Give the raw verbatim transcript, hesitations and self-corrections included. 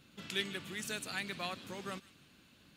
Klingende Presets eingebaut, Program